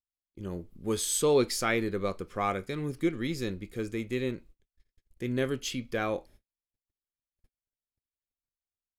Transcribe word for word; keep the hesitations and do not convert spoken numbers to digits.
you know, was so excited about the product, and with good reason, because they didn't, they never cheaped out